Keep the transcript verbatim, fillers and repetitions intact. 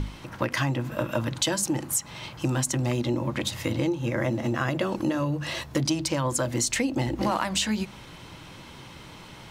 what kind of, of, of adjustments he must have made in order to fit in here. And, and I don't know the details of his treatment. Well, I'm sure you...